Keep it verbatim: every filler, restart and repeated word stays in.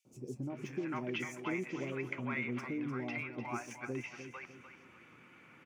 It's an opportune way to slink away from the routine life of this sleep.